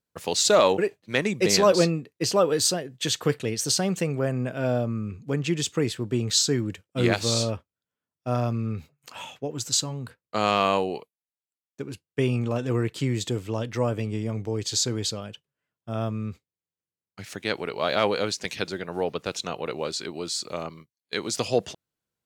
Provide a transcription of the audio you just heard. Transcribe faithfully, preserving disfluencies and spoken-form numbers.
So it, many bands. It's like when it's like it's like, just quickly. It's the same thing when um when Judas Priest were being sued over yes. um what was the song? Uh that was being like they were accused of like driving a young boy to suicide. Um I forget what it was. I, I was think Heads Are Gonna Roll, but that's not what it was. It was um it was the whole. Pl-